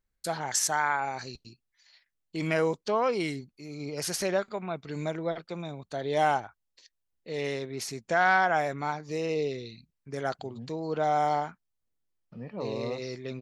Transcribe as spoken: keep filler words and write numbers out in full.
cosas asadas y, y me gustó y, y ese sería como el primer lugar que me gustaría eh, visitar, además de, de la Ujú. cultura, Ah, mira eh, vos. el